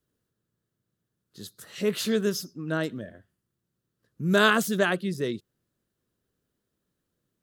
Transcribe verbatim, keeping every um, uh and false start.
Just picture this nightmare. Massive accusation.